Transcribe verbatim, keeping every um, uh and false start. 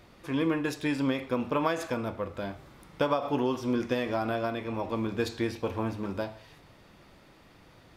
Film industries में compromise करना पड़ता है, तब आपको रोल्स मिलते हैं, गाना गाने के मौका मिलते हैं, स्टेज परफॉर्मेंस मिलता है।